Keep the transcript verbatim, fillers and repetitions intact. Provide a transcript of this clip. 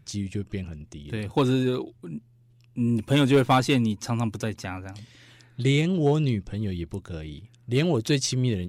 几率就变很低了。对，或者是你朋友就会发现你常常不在家这样。连我女朋友也不可以，连我最亲密的人